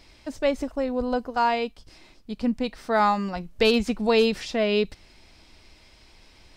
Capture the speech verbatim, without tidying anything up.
This basically would look like. You can pick from like basic wave shape.